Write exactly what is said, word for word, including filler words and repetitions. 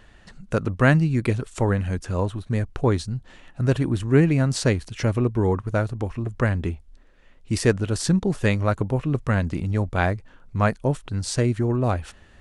that the brandy you get at foreign hotels was mere poison, and that it was really unsafe to travel abroad without a bottle of brandy. He said that a simple thing like a bottle of brandy in your bag might often save your life.